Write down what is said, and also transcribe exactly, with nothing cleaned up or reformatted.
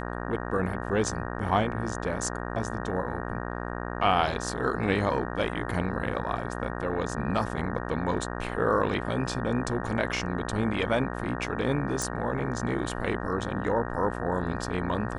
Whitburn had risen behind his desk as the door opened. "I certainly hope that you can realize that there was nothing but the most purely coincidental connection between the event featured in this morning's newspapers and your performance a month